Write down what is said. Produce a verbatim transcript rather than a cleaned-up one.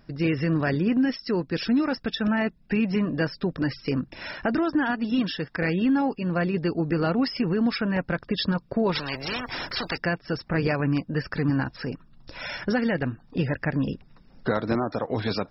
Людзей з інваліднасцю упершыню распачынае тыдзень даступнасці. Адрозна ад іншых краінаў, інваліды ў Беларусі вымушаныя практычна кожны дзень сутыкацца з праявамі дыскрымінацыі. З аглядам Ігор Карней. Координатор Офиса